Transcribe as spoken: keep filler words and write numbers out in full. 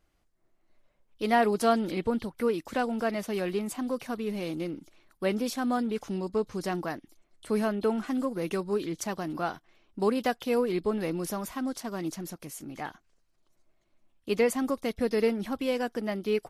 이날 오전 일본 도쿄 이쿠라 공간에서 열린 삼국협의회에는 웬디 셔먼 미 국무부 부장관, 조현동 한국 외교부 일 차관과 모리 다케오 일본 외무성 사무차관이 참석했습니다. 이들 삼국 대표들은 협의회가 끝난 뒤